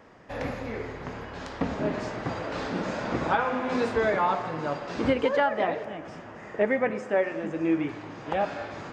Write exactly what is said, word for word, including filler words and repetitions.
I don't do this very often though. You did a good job there. Thanks. Everybody started as a newbie. Yep.